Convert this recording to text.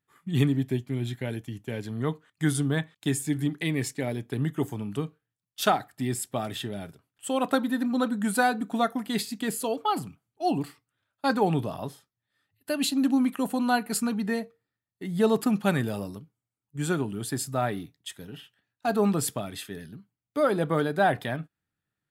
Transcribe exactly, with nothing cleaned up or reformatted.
Yeni bir teknolojik alete ihtiyacım yok. Gözüme kestirdiğim en eski alette mikrofonumdu. Çak diye siparişi verdim. Sonra tabii dedim buna bir güzel bir kulaklık eşlik etse olmaz mı? Olur. Hadi onu da al. E tabii şimdi bu mikrofonun arkasına bir de yalıtım paneli alalım. Güzel oluyor, sesi daha iyi çıkarır. Hadi onu da sipariş verelim. Böyle böyle derken